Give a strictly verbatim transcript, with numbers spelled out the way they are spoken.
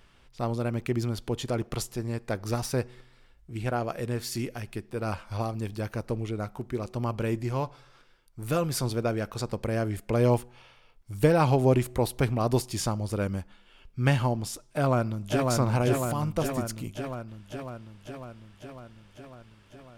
Samozrejme, keby sme spočítali prstene, tak zase vyhráva en ef cé, aj keď teda hlavne vďaka tomu, že nakúpila Toma Bradyho. Veľmi som zvedavý, ako sa to prejaví v playoff. Veľa hovorí v prospech mladosti samozrejme. Mahomes, Allen, Jackson hrajú fantasticky.